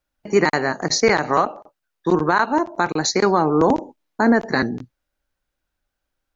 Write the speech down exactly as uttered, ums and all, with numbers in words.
Retirada a ser arrop, torbava per la seua olor penetrant.